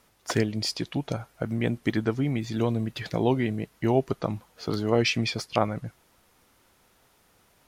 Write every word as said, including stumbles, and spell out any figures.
Цель Института — обмен передовыми зелеными технологиями и опытом с развивающимися странами.